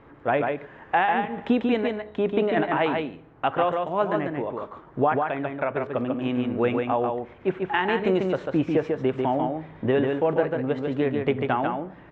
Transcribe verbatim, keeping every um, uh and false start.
right? And keeping, keeping an eye across all the network, what kind of traffic is coming in, going out. If, if anything is suspicious they found, they will further investigate, dig down,